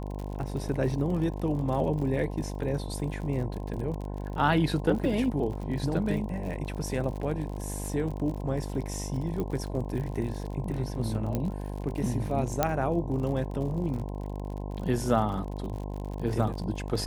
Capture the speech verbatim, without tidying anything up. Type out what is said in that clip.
a sociedade não vê tão mal a mulher que expressa o sentimento, entendeu? Ah, isso também, Porque, tipo, pô. Isso também. Tem, é, e tipo assim, ela pode ser um pouco mais flexível com esse contexto de inteligência uhum. emocional. Porque uhum. se vazar algo não é tão ruim. Exato. Exato. Do, tipo assim,